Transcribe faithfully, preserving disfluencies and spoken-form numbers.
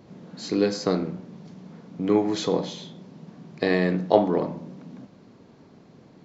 Selsun, Novosource and Omron